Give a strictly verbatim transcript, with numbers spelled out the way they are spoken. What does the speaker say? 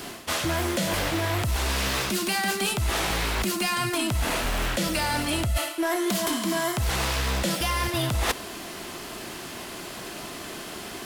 You got me, you got me, you got me, my love, my, you got me.